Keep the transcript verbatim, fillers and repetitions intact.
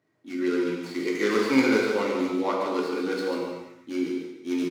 you really need to, if you're listening to this one and you want to listen to this one, you, you need